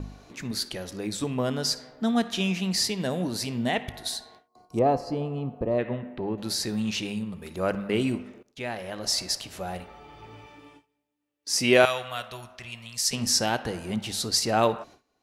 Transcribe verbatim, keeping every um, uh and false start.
que as leis humanas não atingem senão os ineptos, e assim empregam todo o seu engenho no melhor meio de a elas se esquivarem. Se há uma doutrina insensata e antissocial,